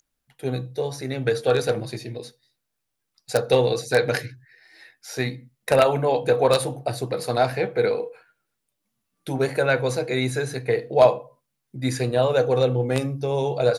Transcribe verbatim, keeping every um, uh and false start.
Todos tienen vestuarios hermosísimos. O sea, todos. O sea, sí, cada uno de acuerdo a su, a su personaje, pero tú ves cada cosa que dices es que, wow, diseñado de acuerdo al momento, a la